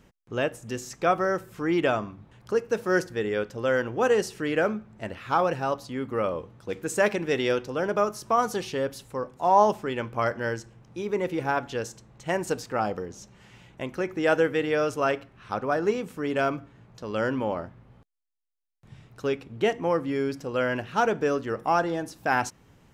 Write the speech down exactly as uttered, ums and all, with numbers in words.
Let's discover freedom. Click the first video to learn what is freedom and how it helps you grow. Click the second video to learn about sponsorships for all Freedom partners, even if you have just ten subscribers. And click the other videos like How Do I Leave Freedom to learn more. Click Get More Views to learn how to build your audience fast.